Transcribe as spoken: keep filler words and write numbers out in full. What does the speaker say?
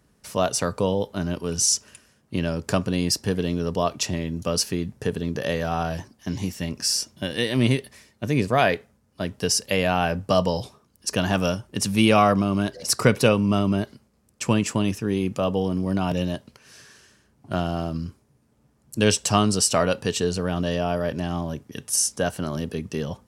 flat circle, and it was, you know, companies pivoting to the blockchain, BuzzFeed pivoting to A I, and he thinks, I mean, he, I think he's right. Like this A I bubble is going to have a, it's V R moment, it's crypto moment, twenty twenty-three bubble, and we're not in it. Um, there's tons of startup pitches around A I right now. Like it's definitely a big deal.